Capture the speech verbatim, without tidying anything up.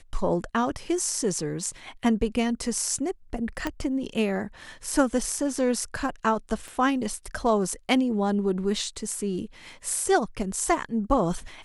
pulled out his scissors and began to snip and cut in the air, so the scissors cut out the finest clothes anyone would wish to see, silk and satin both,